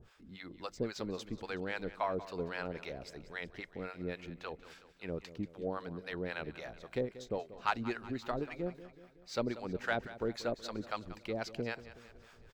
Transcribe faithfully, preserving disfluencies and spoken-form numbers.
you let's say with some of those people, they ran their cars till they ran out of gas. They ran, keep running the engine till, you know, to keep warm, and then they ran out of gas. Okay, so how do you get it restarted again? Somebody, when the traffic breaks up, somebody comes with a gas can,